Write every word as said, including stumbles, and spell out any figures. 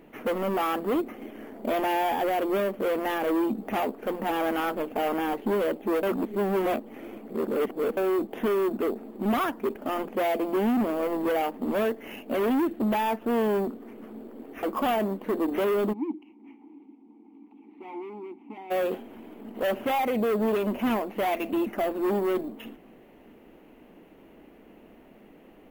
from the laundry. And I, I got a girlfriend now that we talk sometime in Arkansas now. She had to to the market on Saturday evening when we get off from work. And we used to buy food according to the day of the week. So we would say, well, Saturday we didn't count Saturday because we would